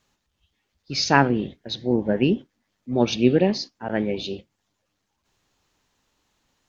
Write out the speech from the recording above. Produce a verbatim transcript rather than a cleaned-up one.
Qui savi es vulga dir, molts llibres ha de llegir.